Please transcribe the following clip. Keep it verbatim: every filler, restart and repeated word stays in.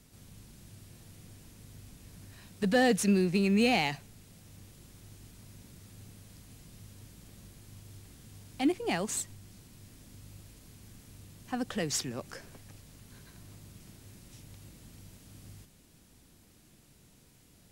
The birds are moving in the air. Anything else? Have a close look.